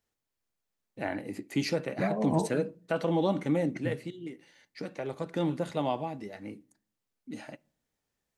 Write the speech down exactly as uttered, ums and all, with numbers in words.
يعني في في شويه لا حتى هو المسلسلات بتاعت رمضان كمان تلاقي في شويه علاقات كده متداخله مع بعض يعني.